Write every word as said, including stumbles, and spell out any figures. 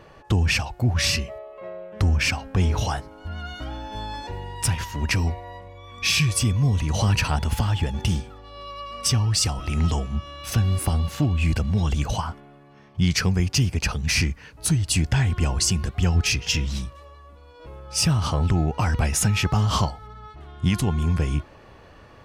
多少故事，多少悲欢。在福州，世界茉莉花茶的发源地，娇小玲珑、芬芳馥郁的茉莉花，已成为这个城市最具代表性的标志之一。下杭路二百三十八号，一座名为